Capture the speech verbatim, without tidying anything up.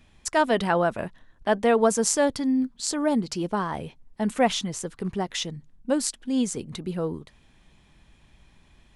Discovered, however, that there was a certain serenity of eye and freshness of complexion, most pleasing to behold.